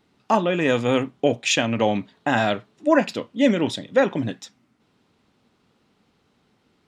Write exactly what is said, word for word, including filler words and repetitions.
Alla elever och känner dem är vår rektor, Jimmy Rosengren. Välkommen hit!